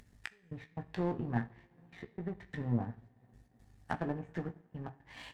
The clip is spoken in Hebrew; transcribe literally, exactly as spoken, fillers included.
נשמתו אימה, שואבת פנימה, אבל המסתובבת אימה.